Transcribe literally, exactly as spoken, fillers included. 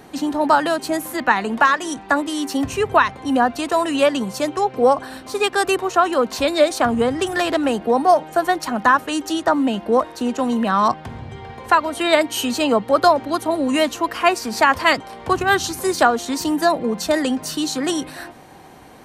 疫情通报六千四百零八例，当地疫情趋缓，疫苗接种率也领先多国。世界各地不少有钱人想圆另类的美国梦，纷纷抢搭飞机到美国接种疫苗。法国虽然曲线有波动，不过从五月初开始下探，过去二十四小时新增五千零七十例。